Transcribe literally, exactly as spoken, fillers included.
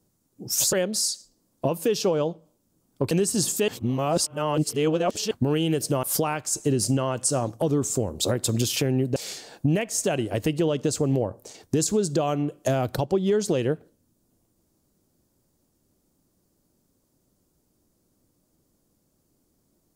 grams of fish oil. Okay, and this is fish must not stay without marine. It's not flax. It is not um, other forms. All right, so I'm just sharing you that. Next study, I think you'll like this one more. This was done a couple years later.